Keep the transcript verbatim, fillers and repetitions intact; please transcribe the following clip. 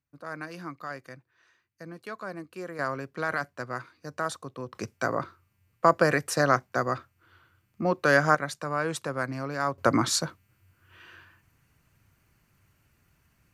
mutta aina ihan kaiken. Ja nyt jokainen kirja oli plärättävä ja taskututkittava, paperit selattava. Muuttoja harrastava ystäväni oli auttamassa.